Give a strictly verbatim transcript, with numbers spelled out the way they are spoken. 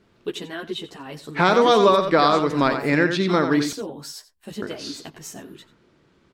which are now digitized on the How do I love God with my energy, my resource for today's episode.